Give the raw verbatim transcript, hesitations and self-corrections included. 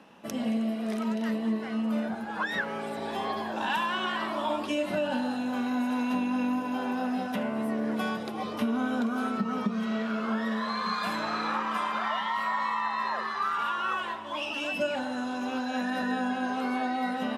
I won't give up. I won't give up.